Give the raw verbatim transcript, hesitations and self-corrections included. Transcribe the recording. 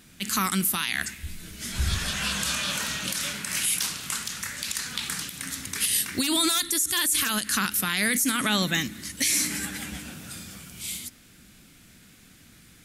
I caught on fire. We will not discuss how it caught fire. It's not relevant.